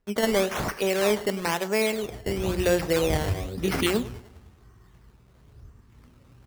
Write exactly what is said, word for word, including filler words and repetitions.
los héroes de Marvel y los de uh, D C.